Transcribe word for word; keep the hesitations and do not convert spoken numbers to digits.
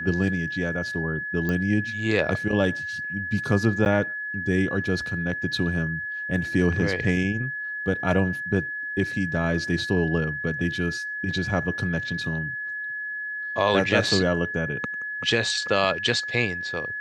The lineage, yeah, that's the word. The lineage. Yeah. I feel like because of that, they are just connected to him and feel his right. pain. But I don't. But if he dies, they still live. But they just they just have a connection to him. Oh, that, just, that's the way I looked at it. Just uh, just pain. So